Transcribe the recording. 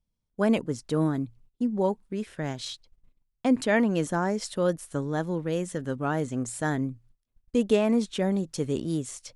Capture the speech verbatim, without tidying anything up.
When it was dawn, he woke refreshed, and turning his eyes towards the level rays of the rising sun, began his journey to the east,